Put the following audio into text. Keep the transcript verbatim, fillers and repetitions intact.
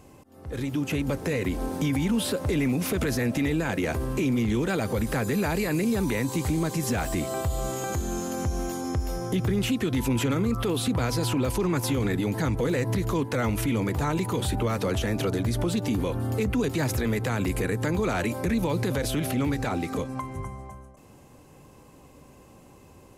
Riduce i batteri, i virus e le muffe presenti nell'aria e migliora la qualità dell'aria negli ambienti climatizzati. Il principio di funzionamento si basa sulla formazione di un campo elettrico tra un filo metallico situato al centro del dispositivo e due piastre metalliche rettangolari rivolte verso il filo metallico.